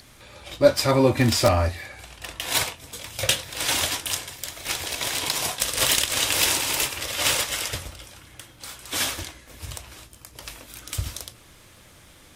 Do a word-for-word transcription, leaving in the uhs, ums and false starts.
Let's have a look inside.